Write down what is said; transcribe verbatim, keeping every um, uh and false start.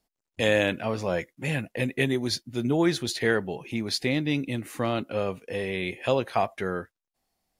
And I was like, man, and, and it was, the noise was terrible. He was standing in front of a helicopter